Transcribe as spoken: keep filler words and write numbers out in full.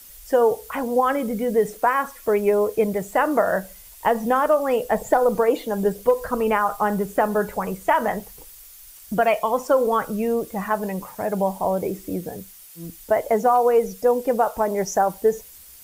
So I wanted to do this fast for you in December as not only a celebration of this book coming out on December twenty-seventh, but I also want you to have an incredible holiday season. But as always, don't give up on yourself. This